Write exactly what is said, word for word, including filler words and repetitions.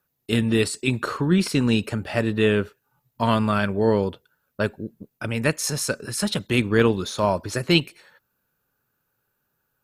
in this increasingly competitive online world, like, I mean, that's, just a, that's such a big riddle to solve, because I think